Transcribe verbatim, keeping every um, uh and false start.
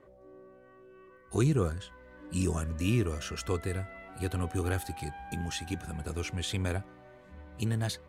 Ο ήρωας ή ο αντιήρωας σωστότερα, για τον οποίο γράφτηκε η μουσική που θα μεταδώσουμε σήμερα, είναι ένας